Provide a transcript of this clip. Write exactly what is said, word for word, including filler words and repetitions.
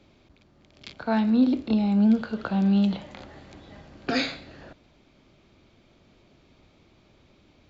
камиль и аминка камиль